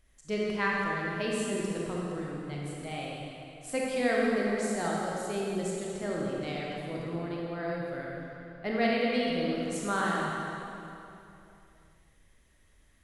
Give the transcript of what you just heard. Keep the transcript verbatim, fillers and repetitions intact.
Did Catherine hasten to the pump room next day, secure within herself of seeing Mister Tilney there before the morning were over, and ready to meet him with a smile.